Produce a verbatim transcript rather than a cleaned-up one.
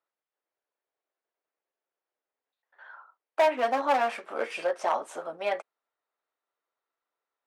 但是元代画上是不是指的饺子和面